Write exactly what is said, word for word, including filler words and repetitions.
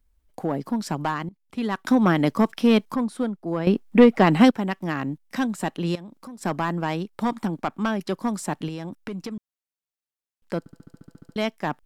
ขวยของชาวบ้านที่ลักเข้ามาในขอบเขตของสวนกล้วยด้วยการให้พนักงานขังสัตว์เลี้ยงของชาวบ้านไว้พร้อมทั้งปรับไม้เจ้าของสัตว์เลี้ยงเป็นจำนวนแลกกับ